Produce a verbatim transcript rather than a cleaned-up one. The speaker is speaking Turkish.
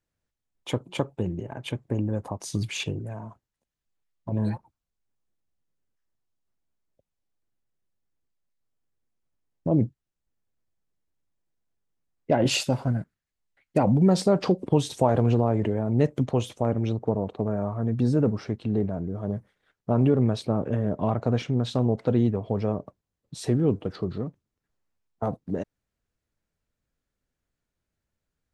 Çok çok belli ya. Çok belli ve tatsız bir şey ya. Hani abi, ya işte hani ya bu mesela çok pozitif ayrımcılığa giriyor. Yani net bir pozitif ayrımcılık var ortada ya. Hani bizde de bu şekilde ilerliyor. Hani ben diyorum mesela e, arkadaşım mesela notları iyiydi. Hoca seviyordu da çocuğu. Ya,